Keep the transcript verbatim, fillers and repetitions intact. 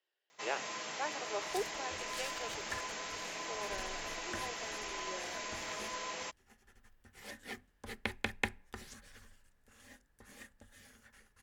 Ja. Wij gaan het wel goed, maar ik denk dat het voor uh, iemand van die... Uh...